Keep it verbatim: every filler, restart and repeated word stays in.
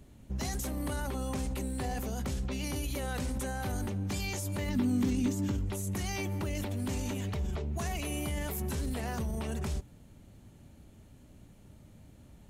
Then tomorrow it can never be undone. These memories will stay with me way after now.